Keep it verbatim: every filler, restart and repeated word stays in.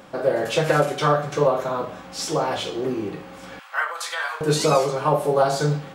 there. Check out guitar control dot com slash lead. Alright, once again, I hope this uh, was a helpful lesson.